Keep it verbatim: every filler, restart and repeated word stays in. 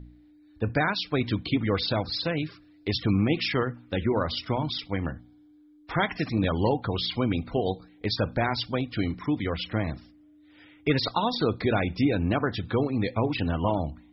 The best way to keep yourself safe is to make sure that you are a strong swimmer. Practicing a local swimming pool is the best way to improve your strength. It is also a good idea never to go in the ocean alone